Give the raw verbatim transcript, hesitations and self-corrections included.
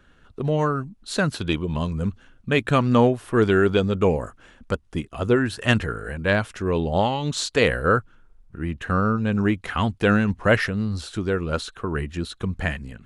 The more sensitive among them may come no further than the door, but the others enter, and after a long stare return and recount their impressions to their less courageous companion.